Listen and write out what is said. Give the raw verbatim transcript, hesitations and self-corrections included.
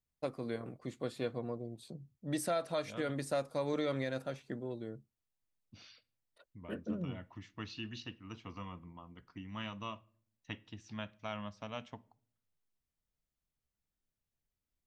takılıyorum kuşbaşı yapamadığım için. Bir saat Ya haşlıyorum, bir saat kavuruyorum gene taş gibi oluyor. bence de ya kuşbaşıyı bir şekilde çözemedim ben de. Kıyma ya da tek kesim etler mesela çok